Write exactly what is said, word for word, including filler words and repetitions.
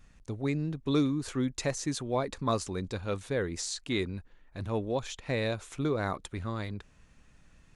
The wind blew through Tess's white muslin to her very skin, and her washed hair flew out behind.